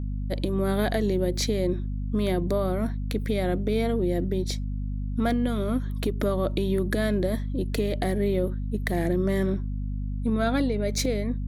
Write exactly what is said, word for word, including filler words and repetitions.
i mwaka alip acel mia aboro ki pyera abiro wiye abic ma nongo kipoko i Uganda i ker aryo i kare meno. I mwaka alip acel